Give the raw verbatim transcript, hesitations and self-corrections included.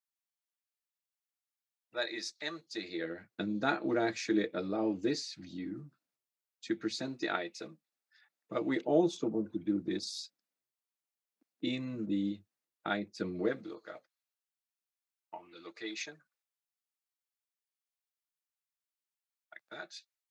that is empty here, and that would actually allow this view to present the item. But we also want to do this in the item web lookup on the location, like that.